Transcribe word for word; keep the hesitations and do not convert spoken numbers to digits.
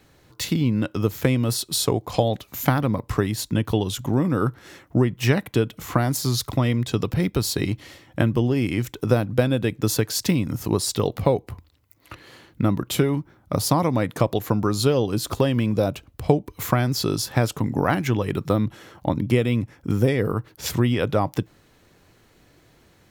the famous so-called Fatima priest Nicholas Gruner rejected Francis' claim to the papacy and believed that Benedict the sixteenth was still pope. Number two, a sodomite couple from Brazil is claiming that Pope Francis has congratulated them on getting their three adopted